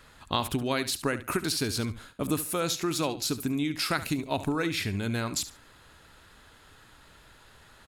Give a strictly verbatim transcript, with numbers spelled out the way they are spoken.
after widespread criticism of the first results of the new tracking operation announced